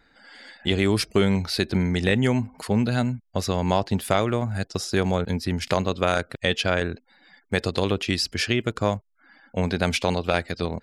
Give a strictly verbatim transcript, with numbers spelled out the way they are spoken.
ihre Ursprünge seit dem Millennium gefunden haben. Also Martin Fowler hat das ja mal in seinem Standardwerk Agile Methodologies beschrieben gehabt. Und in diesem Standardwerk hat er